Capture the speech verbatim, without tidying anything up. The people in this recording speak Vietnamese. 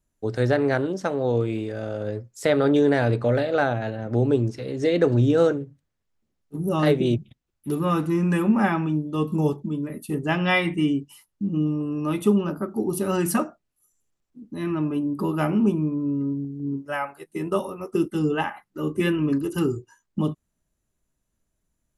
một thời gian ngắn xong rồi ờ, xem nó như nào thì có lẽ là, là bố mình sẽ dễ đồng ý hơn Đúng rồi, thay vì đúng rồi. Thế nếu mà mình đột ngột mình lại chuyển ra ngay thì ừm, nói chung là các cụ sẽ hơi sốc, nên là mình cố gắng mình làm cái tiến độ nó từ từ lại. Đầu tiên mình cứ thử một